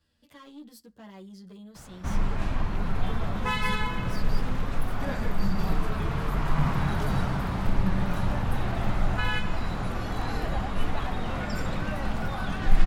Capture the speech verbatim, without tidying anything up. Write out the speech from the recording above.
Caídos do paraíso da inocência.